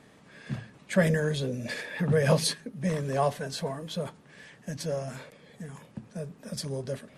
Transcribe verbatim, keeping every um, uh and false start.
trainers and everybody else being in the offense for them. So it's, uh, you know, that, that's a little different.